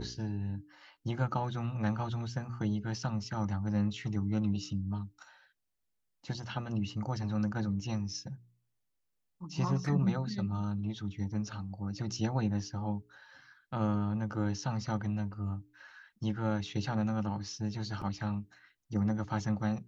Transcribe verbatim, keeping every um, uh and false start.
是一个高中男高中生和一个上校两个人去纽约旅行嘛，就是他们旅行过程中的各种见识。其实哦，都没有什肯定是，么女主角登场过，就结尾的时候，呃，那个上校跟那个一个学校的那个老师，就是好像有那个发生关